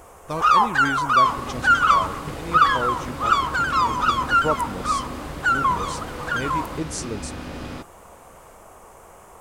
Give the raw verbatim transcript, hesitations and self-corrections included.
without any reason that could justify any apology by the abruptness, rudeness, maybe insolence